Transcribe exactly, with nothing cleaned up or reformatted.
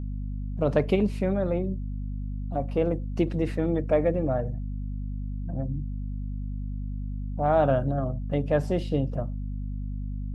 Pronto, aquele filme ali, aquele tipo de filme me pega demais, né? É, cara, não, tem que assistir então.